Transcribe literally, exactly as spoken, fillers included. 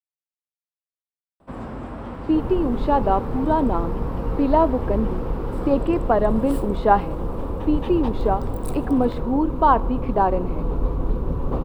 PT Usha ਦਾ ਪੂਰਾ ਨਾਮ ਪਿਲਾਵੁਕੰਦੀ ਸੇਕੇ ਪਰਮਬੀਲ ਊਸ਼ਾ ਹੈ। ਪੀਟੀ ਊਸ਼ਾ ਇੱਕ ਮਸ਼ਹੂਰ ਭਾਰਤੀ ਖਿਡਾਰਨ ਹੈ।